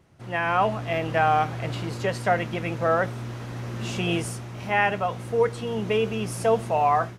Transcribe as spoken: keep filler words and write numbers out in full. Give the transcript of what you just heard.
now, and uh, and she's just started giving birth. She's had about fourteen babies so far.